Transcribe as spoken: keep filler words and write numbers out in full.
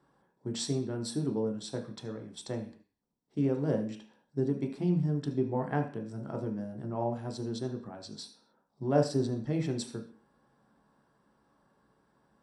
which seemed unsuitable in a Secretary of State. He alleged that it became him to be more active than other men in all hazardous enterprises, lest his impatience for